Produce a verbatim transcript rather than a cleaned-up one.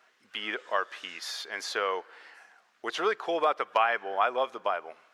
be our peace. And so what's really cool about the Bible, I love the Bible,